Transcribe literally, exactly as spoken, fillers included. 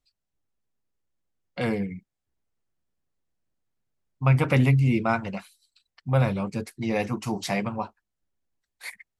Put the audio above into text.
เออมันก็เป็นเรื่องที่ดีมากเลยนะเมื่อไหร่เราจะมีอะไรถูกๆใช้บ้างวะ